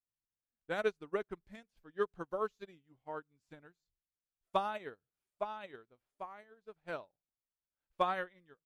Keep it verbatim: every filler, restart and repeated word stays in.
That is the recompense for your perversity, you hardened sinners. Fire, fire, the fires of hell. Fire in your